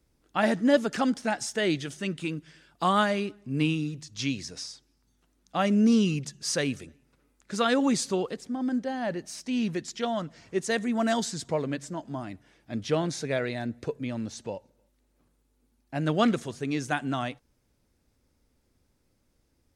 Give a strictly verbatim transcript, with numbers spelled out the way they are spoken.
I had never come to that stage of thinking, I need Jesus. I need saving. Because I always thought, it's Mum and Dad, it's Steve, it's John, it's everyone else's problem, it's not mine. And John Sagarian put me on the spot. And the wonderful thing is that night,